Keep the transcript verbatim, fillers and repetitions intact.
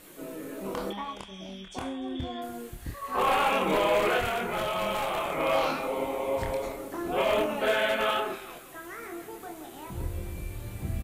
Birthday to you. Amore